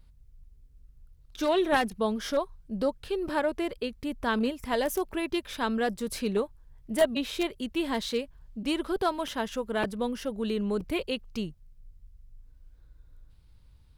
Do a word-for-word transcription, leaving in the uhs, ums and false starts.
চোল রাজবংশ দক্ষিণ ভারতের একটি তামিল থ্যালাসোক্রেটিক সাম্রাজ্য ছিল, যা বিশ্বের ইতিহাসে দীর্ঘতম শাসক রাজবংশগুলির মধ্যে একটি।